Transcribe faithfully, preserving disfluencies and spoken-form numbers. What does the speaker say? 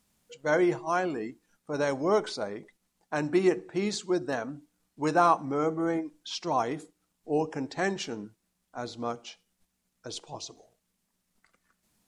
very highly for their work's sake, and be at peace with them without murmuring, strife, or contention as much as possible.